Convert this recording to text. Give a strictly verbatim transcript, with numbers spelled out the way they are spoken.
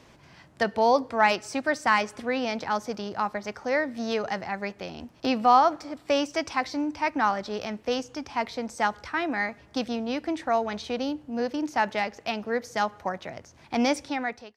The bold, bright, supersized three inch L C D offers a clear view of everything. Evolved face detection technology and face detection self-timer give you new control when shooting moving subjects and group self-portraits. And this camera takes